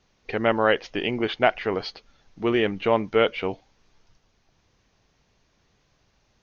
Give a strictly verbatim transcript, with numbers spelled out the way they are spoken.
commemorates the English naturalist William John Burchell.